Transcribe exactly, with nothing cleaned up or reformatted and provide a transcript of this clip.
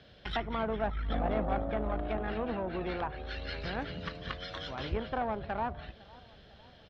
ನಾಟಕ ಮಾಡುದ ಬರೇ ಹೊಕ್ಕೇನ್ ಹೊಕ್ಕೇನ್ ಅನ್ನೋದು ಹೋಗುದಿಲ್ಲ. ಹ ಒಳಗಿಂತ್ರ ಒಂಥರ